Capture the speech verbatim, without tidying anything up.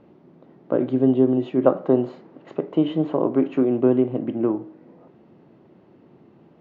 But given Germany's reluctance, expectations for a breakthrough in Berlin had been low.